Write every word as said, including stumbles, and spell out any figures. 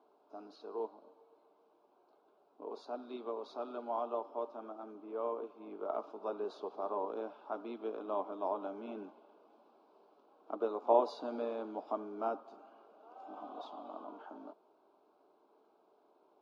تنصره و اصلی و اسلم علی خاتم انبیائه و افضل سفرائه حبیب اله العالمین ابی القاسم محمد. اللهم صل علی محمد.